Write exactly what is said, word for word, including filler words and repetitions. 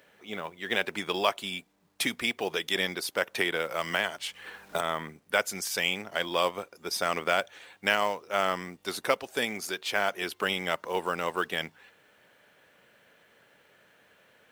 you know, you're going to have to be the lucky two people that get in to spectate a, a match. Um, that's insane. I love the sound of that. Now, um, there's a couple things that chat is bringing up over and over again.